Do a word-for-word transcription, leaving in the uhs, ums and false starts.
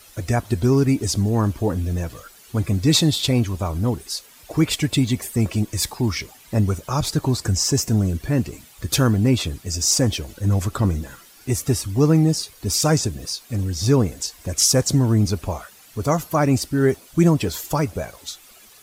Adaptability is more important than ever. When conditions change without notice, quick strategic thinking is crucial. And with obstacles consistently impending, determination is essential in overcoming them. It's this willingness, decisiveness, and resilience that sets Marines apart. With our fighting spirit, we don't just fight battles.